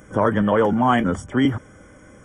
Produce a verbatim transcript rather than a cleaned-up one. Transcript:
Argan oil minus three.